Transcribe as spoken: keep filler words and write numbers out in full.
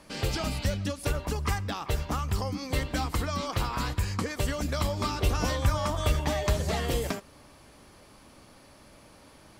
Just get yourself together and come with the flow high. If you know what I know, hey, hey.